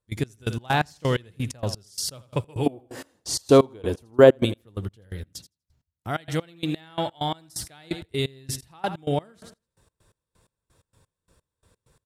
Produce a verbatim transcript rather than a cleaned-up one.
Because the last story that he tells is so, so good. It's red meat for libertarians. All right, joining me now on Skype is Todd Moore.